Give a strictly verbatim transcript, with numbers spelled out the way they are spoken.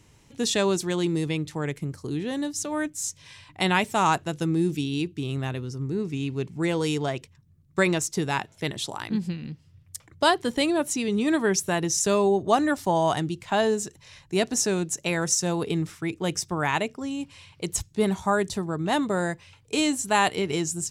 The show was really moving toward a conclusion of sorts. And I thought that the movie, being that it was a movie, would really like bring us to that finish line. Mm-hmm. But the thing about Steven Universe that is so wonderful, and because the episodes air so infre- like sporadically, it's been hard to remember, is that it is this